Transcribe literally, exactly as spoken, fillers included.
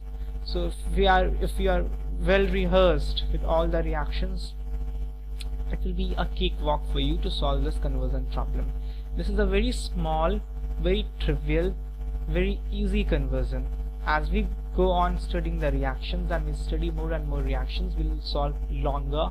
So if we are if we are well rehearsed with all the reactions, it will be a cakewalk for you to solve this conversion problem. This is a very small, very trivial, very easy conversion. As we go on studying the reactions and we study more and more reactions, we will solve longer